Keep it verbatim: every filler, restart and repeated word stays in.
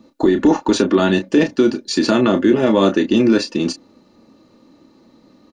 Kui puhkuseplaanid tehtud, siis annab ülevaade kindlasti Instagramis.